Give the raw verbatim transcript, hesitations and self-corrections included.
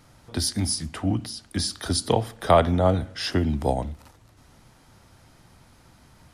des Instituts ist Christoph Kardinal Schönborn.